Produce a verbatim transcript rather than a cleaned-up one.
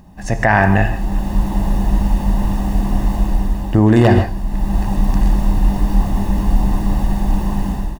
ราชการนะรู้หรือยัง